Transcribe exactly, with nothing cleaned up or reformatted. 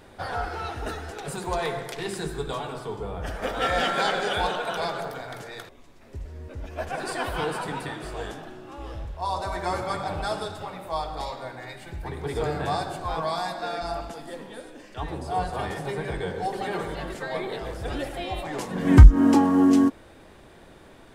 This is why, this is the dinosaur guy. Yeah, that is what the dinosaur guy is. Is this your first Tim Tam Slam? Oh, there we go. We've got another twenty-five dollar donation. Thank what, you what so you much. All right. Uh, Dumpling sauce. Uh, oh, yeah. How's that going to go? Also,